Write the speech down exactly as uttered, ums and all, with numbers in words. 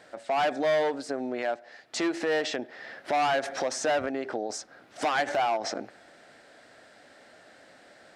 Five loaves, and we have two fish, and five plus seven equals five thousand.